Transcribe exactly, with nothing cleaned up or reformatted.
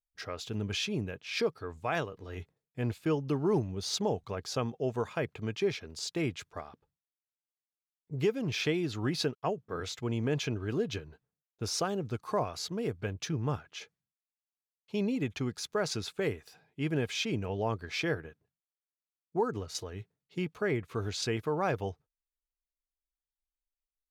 trust in the machine that shook her violently and filled the room with smoke like some overhyped magician's stage prop. Given Shay's recent outburst when he mentioned religion, the sign of the cross may have been too much. He needed to express his faith, even if she no longer shared it. Wordlessly, he prayed for her safe arrival